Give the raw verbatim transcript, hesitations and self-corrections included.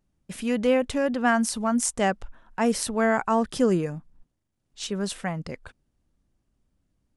If you dare to advance one step, I swear I'll kill you." She was frantic.